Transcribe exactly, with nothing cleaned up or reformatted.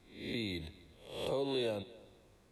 Totally un-